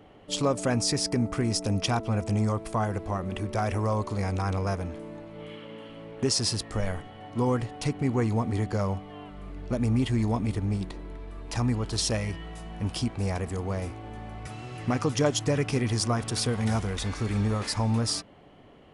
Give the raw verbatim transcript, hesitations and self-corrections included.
Shlove Franciscan priest and chaplain of the New York Fire Department who died heroically on nine eleven. This is his prayer. Lord, take me where you want me to go. Let me meet who you want me to meet. Tell me what to say, and keep me out of your way. Michael Judge dedicated his life to serving others, including New York's homeless,